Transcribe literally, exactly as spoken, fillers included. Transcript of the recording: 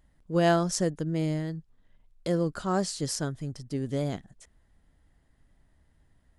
"Well," said the man, "it'll cost you something to do that."